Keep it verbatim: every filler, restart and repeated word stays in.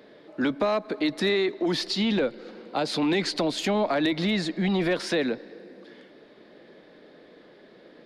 Le pape était hostile à son extension à l'Église universelle.